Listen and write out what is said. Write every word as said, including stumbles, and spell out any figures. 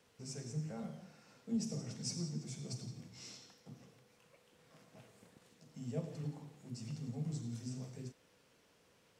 за экземпляра. Ну, не страшно, сегодня это все доступно. И я вдруг удивительным образом увидел опять